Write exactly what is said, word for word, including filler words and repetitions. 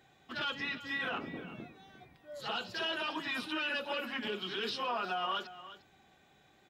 Utatitira. Sachana kuti iswele confidence zveshwana.